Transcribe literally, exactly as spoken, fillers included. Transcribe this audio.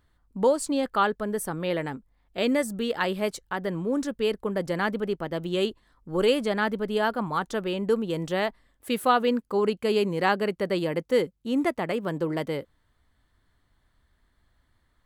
போஸ்னிய கால்பந்து சம்மேளனம் (N S B ஐ H) அதன் மூன்று பேர் கொண்ட ஜனாதிபதி பதவியை ஒரே ஜனாதிபதியாக மாற்ற வேண்டும் என்ற ஃபிஃபாவின் கோரிக்கையை நிராகரித்ததை அடுத்து இந்த தடை வந்துள்ளது.